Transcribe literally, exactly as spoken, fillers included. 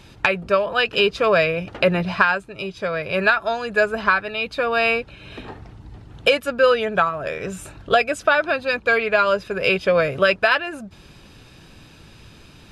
I don't like H O A, and it has an H O A. And not only does it have an H O A, it's a billion dollars. Like, it's five hundred thirty dollars for the H O A. Like, that is